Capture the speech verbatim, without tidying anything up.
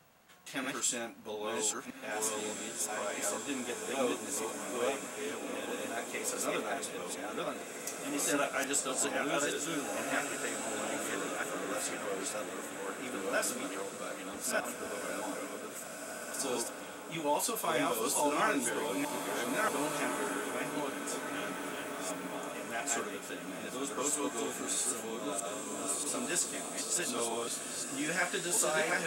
ten percent below asking price. I didn't get the vote, and in that case, another guy's vote. And he said, I just don't see how to lose it, and have to pay more money for it. I think less you know, or even less you know, but you know, it's not the way I want to go. So you also find votes that aren't very good, and they don't have very high votes, and that sort of thing. And those votes will go for some discounts. So you have to decide